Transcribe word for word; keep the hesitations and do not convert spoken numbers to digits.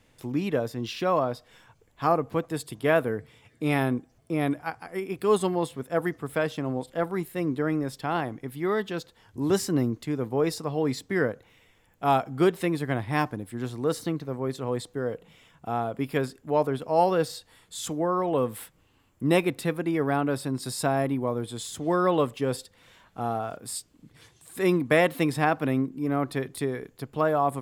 to lead us and show us how to put this together. And and I, it goes almost with every profession, almost everything during this time. If you're just listening to the voice of the Holy Spirit, uh, good things are going to happen if you're just listening to the voice of the Holy Spirit. Uh, because while there's all this swirl of negativity around us in society, while there's a swirl of just uh, thing, bad things happening, you know, to, to, to play off of